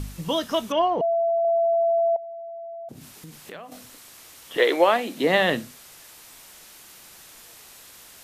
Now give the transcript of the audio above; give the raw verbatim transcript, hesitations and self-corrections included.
Bullet Club Gold! Jay White, yeah.